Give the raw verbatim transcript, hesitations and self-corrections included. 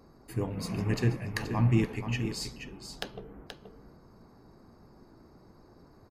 Films Limited and Columbia Pictures.